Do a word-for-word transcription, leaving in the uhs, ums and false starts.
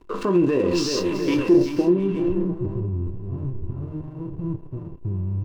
From this, you can